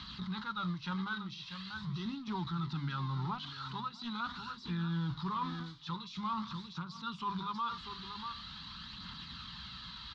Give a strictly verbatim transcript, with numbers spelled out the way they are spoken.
ne kadar mükemmelmiş, mükemmelmiş denince o kanıtın bir anlamı var. Dolayısıyla e, kuram, çalışma, tersten sorgulama, sorgulama